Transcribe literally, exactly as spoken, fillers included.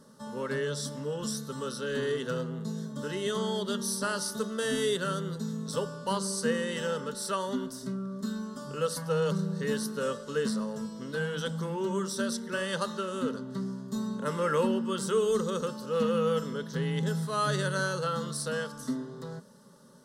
Voor het eerst moesten we zeiden, driehonderdzestig mijlen, zo passeren met zand. Lustig, geestig, plezant, nu zijn koers is klein gaat deur. En we lopen zorgen getreur, we kregen fire en zegt.